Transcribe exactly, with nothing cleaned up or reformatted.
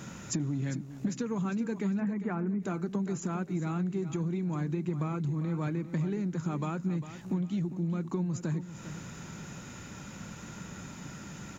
हुई है। मिस्टर रूहानी का कहना है कि आलमी ताकतों के साथ ईरान के जौहरी मुआहदे के बाद होने वाले पहले इंतखाबात में उनकी हुकूमत को मुस्तहक